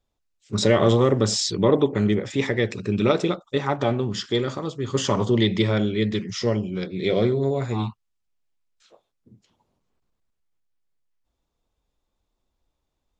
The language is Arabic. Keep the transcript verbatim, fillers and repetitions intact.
مشاريع اصغر، بس برضه كان بيبقى فيه حاجات. لكن دلوقتي لا، اي حد عنده مشكله خلاص بيخش على طول يديها، يدي المشروع الاي اي وهو هي.